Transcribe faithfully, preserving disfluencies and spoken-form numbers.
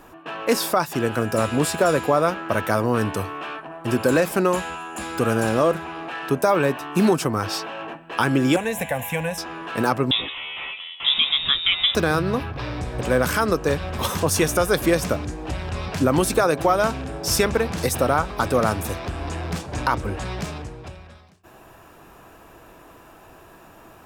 Es fácil encontrar música adecuada para cada momento. En tu teléfono, tu ordenador, tu tablet y mucho más. Hay millones de canciones en Apple Music. Entrenando, relajándote o si estás de fiesta. La música adecuada siempre estará a tu alcance. Apple.